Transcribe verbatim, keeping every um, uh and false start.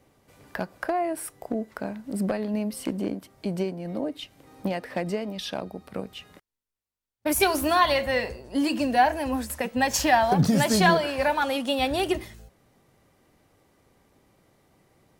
Какая скука с больным сидеть и день и ночь, не отходя ни шагу прочь. Вы все узнали, это легендарное, можно сказать, начало. Начало и романа Евгений Онегин.